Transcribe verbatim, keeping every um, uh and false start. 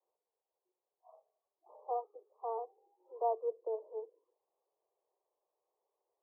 of his heart that would tell him